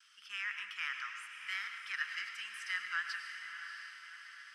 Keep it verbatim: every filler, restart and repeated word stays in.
Care and candles. Then get a fifteen stem bunch of...